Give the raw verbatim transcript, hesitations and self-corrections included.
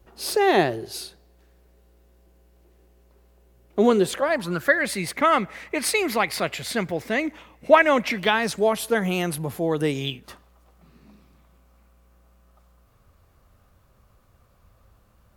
says. And when the scribes and the Pharisees come, it seems like such a simple thing. Why don't you guys wash their hands before they eat?